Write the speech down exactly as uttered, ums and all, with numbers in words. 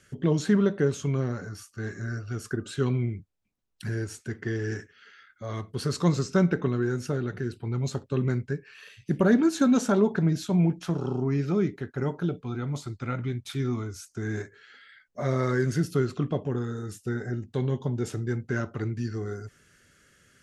plausible, que es una este, eh, descripción este, que uh, pues es consistente con la evidencia de la que disponemos actualmente. Y por ahí mencionas algo que me hizo mucho ruido y que creo que le podríamos entrar bien chido. Este, uh, insisto, disculpa por este, el tono condescendiente aprendido. Eh.